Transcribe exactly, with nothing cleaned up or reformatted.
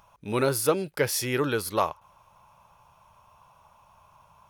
منظم کثیر الاضلاع